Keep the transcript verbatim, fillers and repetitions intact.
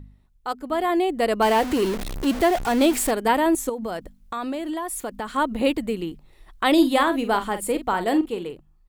अकबराने दरबारातील इतर अनेक सरदारांसोबत आमेरला स्वतः भेट दिली आणि या विवाहाचे पालन केले.